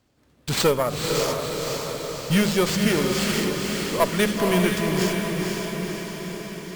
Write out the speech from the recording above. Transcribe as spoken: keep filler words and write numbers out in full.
to serve others. Use your skills to uplift communities